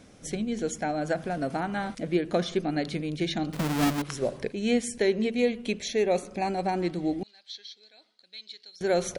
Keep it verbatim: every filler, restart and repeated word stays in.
Została zaplanowana w wielkości ponad dziewięćdziesiąt milionów złotych. Jest niewielki przyrost planowany długu na przyszły rok. Będzie to wzrost